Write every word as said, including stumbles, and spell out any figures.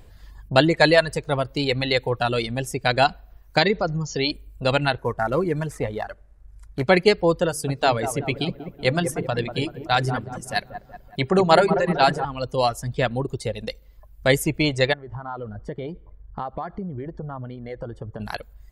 బల్లి కళ్యాణ చక్రవర్తి ఎమ్మెల్యే కోటాలో ఎమ్మెల్సీ కాగా కర్రి పద్మశ్రీ గవర్నర్ కోటాలో ఎమ్మెల్సీ అయ్యారు. ఇప్పటికే పోతుల సునీత వైసీపీకి ఎమ్మెల్సీ పదవికి రాజీనామా చేశారు. ఇప్పుడు మరో ఇద్దరి రాజీనామాలతో ఆ సంఖ్య మూడుకు చేరింది. వైసీపీ జగన్ విధానాలు నచ్చకే ఆ పార్టీని వీడుతున్నామని నేతలు చెబుతున్నారు.